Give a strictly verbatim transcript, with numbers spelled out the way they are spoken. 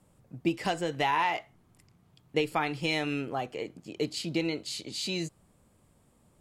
because of that, they find him like it, it, she didn't. She, she's